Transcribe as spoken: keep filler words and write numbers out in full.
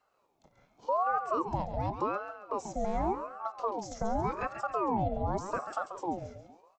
Isn't that right? The smell became stronger after the rain was effective.